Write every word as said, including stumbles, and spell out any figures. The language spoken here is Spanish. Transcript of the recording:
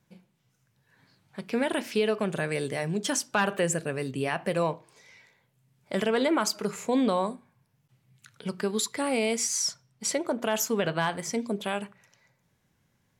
¿A qué me refiero con rebelde? Hay muchas partes de rebeldía, pero el rebelde más profundo lo que busca es, es encontrar su verdad, es encontrar